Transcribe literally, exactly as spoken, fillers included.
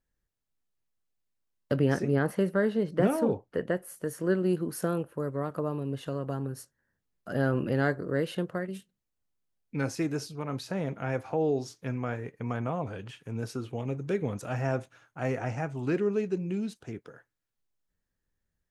A Beyonce, See, Beyonce's version? That's who. no. That, that's that's literally who sung for Barack Obama and Michelle Obama's um inauguration party. Now, see, this is what I'm saying. I have holes in my in my knowledge, and this is one of the big ones. I have I, I have literally the newspaper